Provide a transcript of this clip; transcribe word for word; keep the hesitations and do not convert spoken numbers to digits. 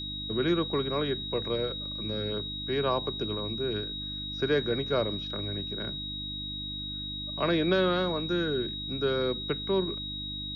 வெளியுறவு கொள்கையினால ஏற்படுற அந்த பேர் ஆபத்துகளை வந்து சரியாக கணிக்க ஆரம்பிச்சிட்டாங்கன்னு நினைக்கிறேன். ஆனால் என்னன்னா வந்து இந்த பெற்றோர்